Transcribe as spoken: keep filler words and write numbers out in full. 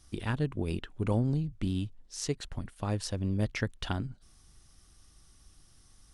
the added weight would only be six point five seven metric tons.